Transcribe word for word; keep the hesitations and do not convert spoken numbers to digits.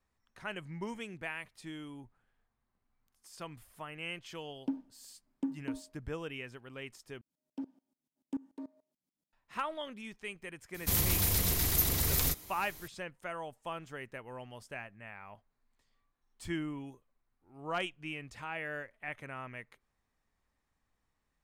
kind of moving back to some financial, you know, stability as it relates to. How long do you think that it's going to take the five percent federal funds rate that we're almost at now to right the entire economic